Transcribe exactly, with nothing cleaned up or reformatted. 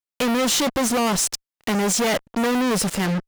Emil's ship is lost, and as yet no news of him.